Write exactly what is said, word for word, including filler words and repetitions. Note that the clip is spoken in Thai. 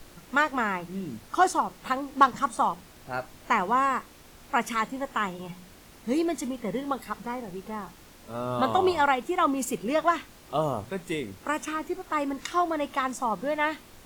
มากมายข้อสอบทั้งบังคับสอบครับแต่ว่าประชาธิปไตยไงเฮ้ยมันจะมีแต่เรื่องบังคับได้เหรอพี่ก้าวมันต้องมีอะไรที่เรามีสิทธิ์เลือกว่ะเออก็จริงประชาธิปไตยมันเข้ามาในการสอบด้วยนะ